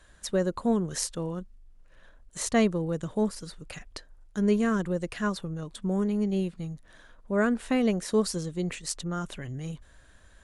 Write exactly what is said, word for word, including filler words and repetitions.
It's where the corn was stored, the stable where the horses were kept, and the yard where the cows were milked morning and evening were unfailing sources of interest to Martha and me.